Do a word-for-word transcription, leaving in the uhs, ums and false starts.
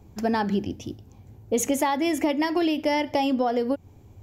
बना भी दी थी। इसके साथ ही इस घटना को लेकर कई बॉलीवुड